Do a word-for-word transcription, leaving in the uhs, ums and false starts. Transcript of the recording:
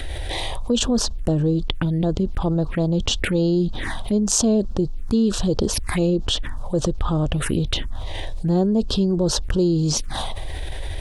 which was buried under the pomegranate tree, and said the thief had escaped with a part of it. Then the king was pleased,